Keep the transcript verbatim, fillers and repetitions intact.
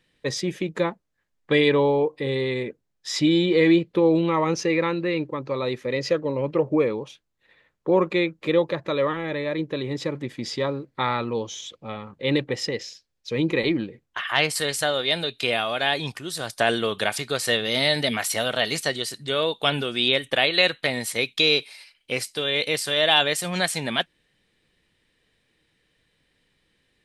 específica, pero eh, sí he visto un avance grande en cuanto a la diferencia con los otros juegos, porque creo que hasta le van a agregar inteligencia artificial a los ah, N P Cs. Eso es increíble. Ajá, eso he estado viendo que ahora incluso hasta los gráficos se ven demasiado realistas. Yo, yo cuando vi el tráiler pensé que esto, e- eso era a veces una cinemática